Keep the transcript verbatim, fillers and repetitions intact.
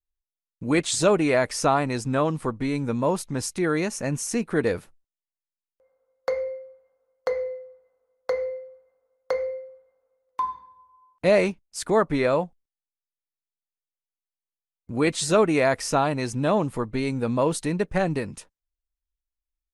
Which zodiac sign is known for being the most mysterious and secretive? A. Scorpio. Which zodiac sign is known for being the most independent?